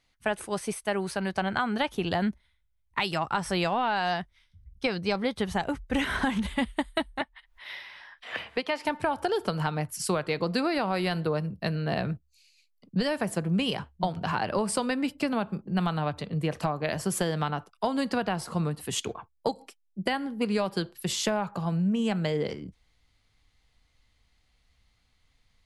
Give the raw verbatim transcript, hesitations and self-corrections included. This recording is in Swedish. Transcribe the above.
för att få sista rosen utan den andra killen. Nej, ja, alltså jag gud, jag blir typ så här upprörd. Vi kanske kan prata lite om det här med ett sårat ego. Du och jag har ju ändå en, en vi har ju faktiskt varit med om det här. Och som är mycket när man har varit en deltagare så säger man att om du inte var där så kommer du inte förstå. Och den vill jag typ försöka ha med mig